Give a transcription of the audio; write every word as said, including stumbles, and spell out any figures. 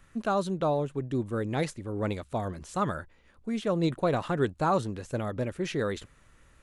one thousand dollars would do very nicely for running a farm in summer. We shall need quite a hundred thousand to send our beneficiaries.